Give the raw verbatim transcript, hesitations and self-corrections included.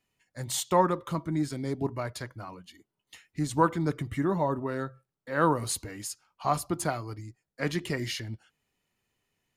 and startup companies enabled by technology. He's worked in the computer hardware, aerospace, hospitality, education,